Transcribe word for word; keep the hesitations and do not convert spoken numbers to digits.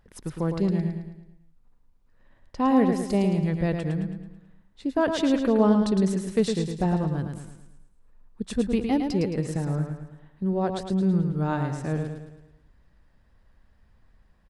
It's before dinner. Tired of staying in her bedroom, she thought she would go on to Missus Fisher's battlements, which would be empty at this hour, and watch the moon rise out of